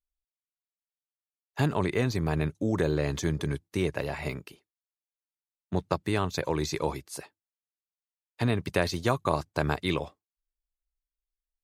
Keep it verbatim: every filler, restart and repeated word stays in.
Hän oli ensimmäinen uudelleen syntynyt tietäjähenki. Mutta pian se olisi ohitse. Hänen pitäisi jakaa tämä ilo.